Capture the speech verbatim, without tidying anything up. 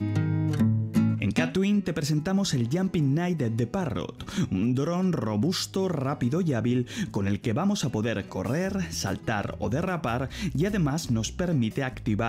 En Catwin te presentamos el Jumping Knight de Parrot, un dron robusto, rápido y hábil con el que vamos a poder correr, saltar o derrapar, y además nos permite activar